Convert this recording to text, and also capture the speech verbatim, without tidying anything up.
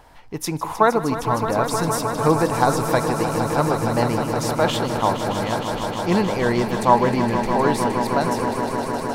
It's incredibly tone-deaf since COVID has affected the income of many, especially in California, in an area that's already notoriously expensive.